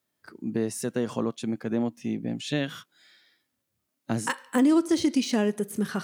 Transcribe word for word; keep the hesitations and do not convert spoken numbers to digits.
בסט היכולות שמקדם אותי בהמשך. אז... אני רוצה שתשאל את עצמך